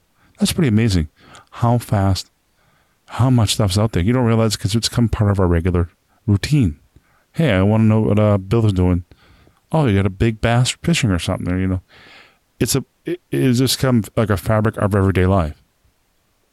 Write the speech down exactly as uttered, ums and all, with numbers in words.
That's pretty amazing how fast, how much stuff's out there. You don't realize because it's become part of our regular routine. Hey, I want to know what uh, Bill is doing. Oh, you got a big bass fishing or something there, you know. It's a, it, it's just come like a fabric of everyday life.